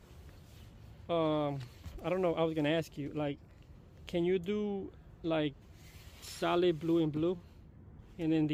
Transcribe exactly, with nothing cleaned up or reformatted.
um I don't know, I was gonna ask you, like, can you do like solid blue and blue, and then the